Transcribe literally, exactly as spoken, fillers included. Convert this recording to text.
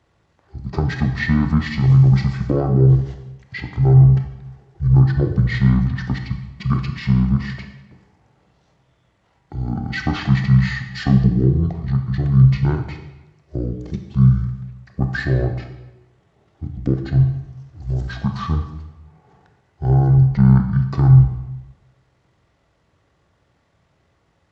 Então estou saved, este, I mean obviously if you buy one second hand, you know it's not been saved, it's best to, to get it serviced. Uh, a specialist is Silver Wong, he's on the internet. I'll put the website at the bottom of my description, and uh, you can